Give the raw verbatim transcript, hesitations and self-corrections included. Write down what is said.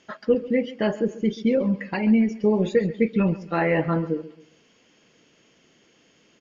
Nachdrücklich, dass es sich hier um keine historische Entwicklungsreihe handelt.